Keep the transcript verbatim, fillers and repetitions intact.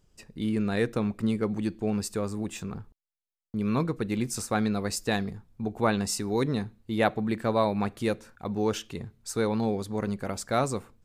и на этом книга будет полностью озвучена. Немного поделиться с вами новостями. Буквально сегодня я опубликовал макет обложки своего нового сборника рассказов,